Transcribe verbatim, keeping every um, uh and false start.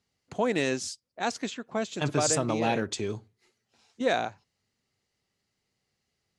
Point is, ask us your questions. Emphasis about N B A. On the latter two. Yeah.